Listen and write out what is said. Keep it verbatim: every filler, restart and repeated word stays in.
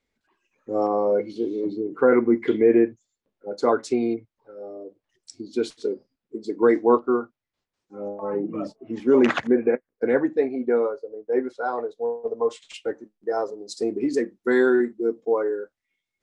Uh, he's, he's incredibly committed uh, to our team. Uh, he's just a he's a great worker. Uh, he's, he's really committed to and everything he does. I mean, Davis Allen is one of the most respected guys on this team, but he's a very good player.